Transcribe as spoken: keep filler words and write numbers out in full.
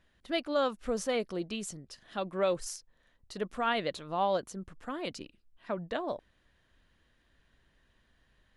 To make love prosaically decent, how gross. To deprive it of all its impropriety, how dull.